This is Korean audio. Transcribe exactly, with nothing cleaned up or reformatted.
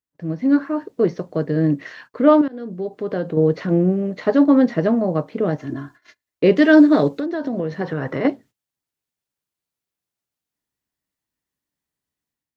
같은 거 생각하고 있었거든. 그러면은 무엇보다도 장 자전거면 자전거가 필요하잖아. 애들은 한 어떤 자전거를 사 줘야 돼?